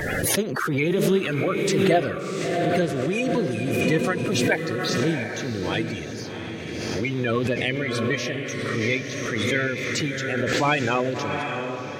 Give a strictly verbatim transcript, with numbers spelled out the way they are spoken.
think creatively, and work together, because we believe different perspectives lead to new ideas. We know that Emory's mission to create, preserve, teach, and apply knowledge